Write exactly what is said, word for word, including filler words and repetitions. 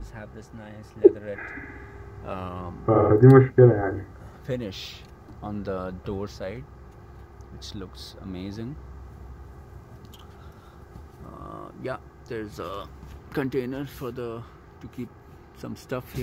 have this nice leatherette um, finish on the door side, which looks amazing. Uh, yeah, there's a container for the to keep some stuff here.